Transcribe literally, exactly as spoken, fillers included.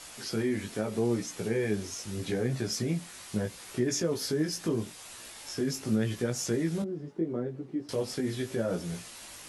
Isso aí, G T A dois, três, em diante, assim, né? Que esse é o sexto, sexto, né? G T A seis, mas existem mais do que só seis G T As, né?